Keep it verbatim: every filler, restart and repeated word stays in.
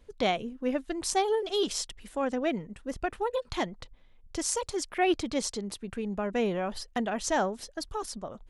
day we have been sailing east before the wind, with but one intent, to set as great a distance between Barbados and ourselves as possible.